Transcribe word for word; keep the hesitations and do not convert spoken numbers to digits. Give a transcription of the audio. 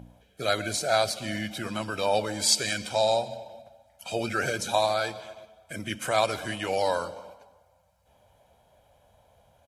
that I would just ask you to remember to always stand tall, hold your heads high, and be proud of who you are.